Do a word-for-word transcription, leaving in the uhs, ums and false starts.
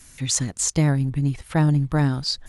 You're sat staring beneath frowning brows.